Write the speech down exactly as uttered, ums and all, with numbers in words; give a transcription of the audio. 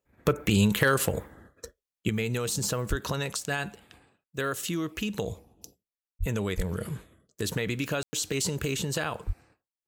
but being careful. You may notice in some of your clinics that there are fewer people in the waiting room. This may be because they're spacing patients out.